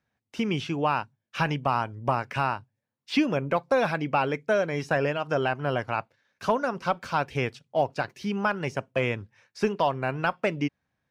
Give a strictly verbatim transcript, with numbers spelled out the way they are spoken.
ที่มีชื่อว่าฮันนิบาลบาคาชื่อเหมือนดรฮันนิบาลเลกเตอร์ใน Silence of the Lambs นั่นแหละครับเขานำทัพคาร์เทจออกจากที่มั่นในสเปนซึ่งตอนนั้นนับเป็น